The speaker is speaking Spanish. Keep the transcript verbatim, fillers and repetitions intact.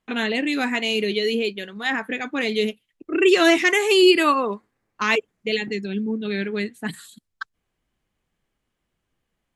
carnaval de Río de Janeiro. Yo dije, yo no me voy a dejar fregar por él. Yo dije, Río de Janeiro. Ay, delante de todo el mundo, qué vergüenza.